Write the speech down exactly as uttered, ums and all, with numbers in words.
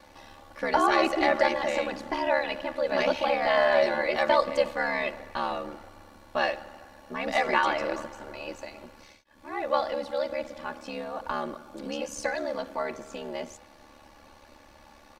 criticize oh, I could have everything. Done that so much better, and I can't believe I my looked like that, or it everything. felt different. Um, but my every ballet was just amazing. All right, well, it was really great to talk to you. Um, we certainly look forward to seeing this